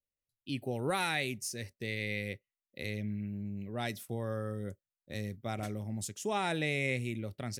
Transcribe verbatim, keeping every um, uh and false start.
equal rights, este, um, rights for, eh, para los homosexuales y los trans,